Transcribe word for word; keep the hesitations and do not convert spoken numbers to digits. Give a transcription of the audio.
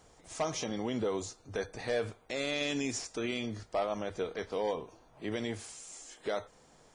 function in Windows that have any string parameter at all, even if you got